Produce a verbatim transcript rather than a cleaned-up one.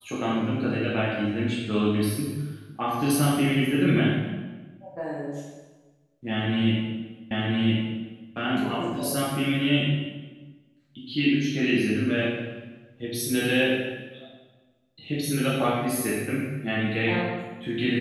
Çok anladığım kadarıyla belki izlemiş bile olabilirsin. After Sun filmini izledin mi? Evet. Yani yani ben Çok After güzel. Sun filmini iki üç kere izledim ve hepsinde de hepsinde de farklı hissettim. Yani gerek Evet. Türkiye'de